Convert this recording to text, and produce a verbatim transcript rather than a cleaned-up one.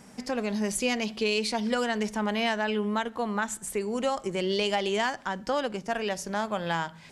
Esto lo que nos decían es que ellas logran de esta manera darle un marco más seguro y de legalidad a todo lo que está relacionado con la